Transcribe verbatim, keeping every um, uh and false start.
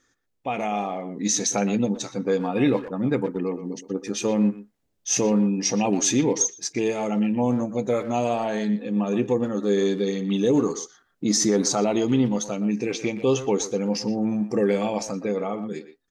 para, y se está yendo mucha gente de Madrid, lógicamente, porque los, los precios son, son, son abusivos. Es que ahora mismo no encuentras nada en, en Madrid por menos de, de mil euros. Y si el salario mínimo está en mil trescientos, pues tenemos un problema bastante grave.